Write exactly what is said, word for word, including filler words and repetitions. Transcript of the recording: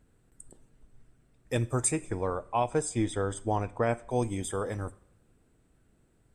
In particular, Office users wanted graphical user interfaces.